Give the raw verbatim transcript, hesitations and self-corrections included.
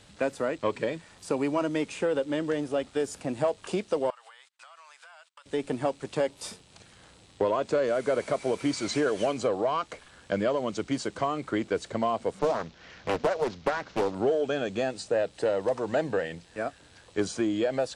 That's right. Okay. So we want to make sure that membranes like this can help keep the waterway. Not only that, but they can help protect. Well, I tell you, I've got a couple of pieces here. One's a rock, and the other one's a piece of concrete that's come off a form. And if that was backfilled, rolled in against that uh, rubber membrane, yeah. is the M S